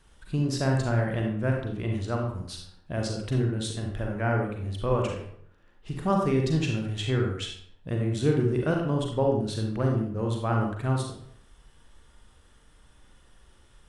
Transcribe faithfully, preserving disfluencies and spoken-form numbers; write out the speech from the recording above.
keen satire and invective in his eloquence, as of tenderness and panegyric in his poetry, he caught the attention of his hearers, and exerted the utmost boldness in blaming those violent counsel.